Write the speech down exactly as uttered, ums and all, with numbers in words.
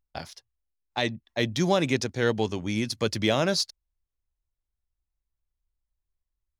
left. I, I do want to get to Parable of the Weeds, but to be honest,